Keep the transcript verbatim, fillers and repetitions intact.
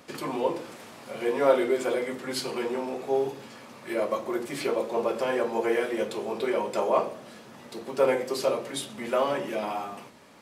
Tout le monde. Réunion à l'élo, il plus réunion moko. Il y a un collectif, il y a un combattant, il y a Montréal, il y a Toronto, il y a Ottawa. Tout le monde a plus bilan, il y a